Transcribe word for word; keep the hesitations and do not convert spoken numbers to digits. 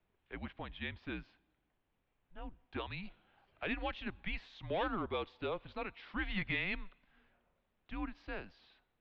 At which point James says, "No, dummy. I didn't want you to be smarter about stuff. It's not a trivia game. Do what it says."